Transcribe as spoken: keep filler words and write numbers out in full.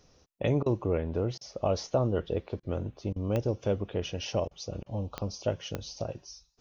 Angle grinders are standard equipment in metal fabrication shops and on construction sites.